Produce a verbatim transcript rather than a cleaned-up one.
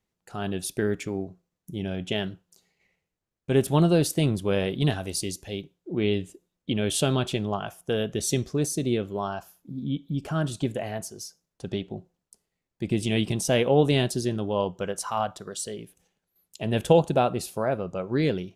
kind of spiritual, you know, gem. But it's one of those things where, you know how this is, Pete, with, you know, so much in life, the, the simplicity of life, you, you can't just give the answers to people because, you know, you can say all the answers in the world, but it's hard to receive. And they've talked about this forever, but really